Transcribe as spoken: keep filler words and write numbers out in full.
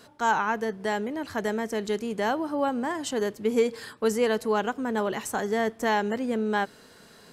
عدد من الخدمات الجديدة، وهو ما أشادت به وزيرة الرقمنة والإحصائيات مريم